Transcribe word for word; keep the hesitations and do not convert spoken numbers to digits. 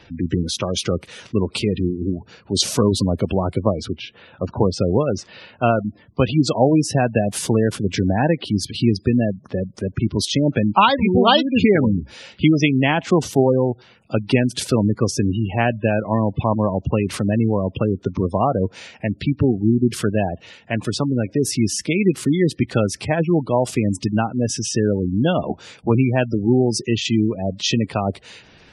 being a starstruck little kid who, who was frozen like a block of ice, which of course I was. Um, but he's always had that flair for the dramatic. He's he has been that that, that people's champ, and I like him. him. He was a natural foil against Phil Mickelson. He had that Arnold Palmer, I'll play it from anywhere, I'll play with the bravado, and people rooted for that. And for something like this, he has skated for years because casual golf fans did not necessarily know when he had the rules issue at Shinnecock.